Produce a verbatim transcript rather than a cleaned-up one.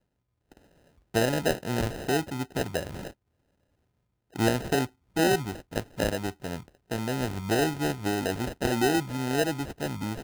para um acerto de cardápio. Lançou todos a sala do tempo, também as bolsas e ovelhas, espalhou o dinheiro dos cambistas.